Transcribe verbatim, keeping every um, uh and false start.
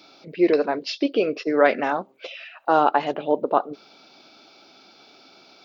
computer that I'm speaking to right now, uh, I had to hold the button